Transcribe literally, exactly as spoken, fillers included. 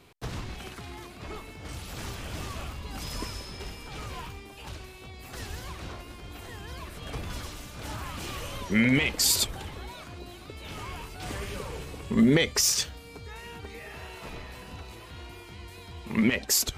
Mixed. Mixed. Mixed.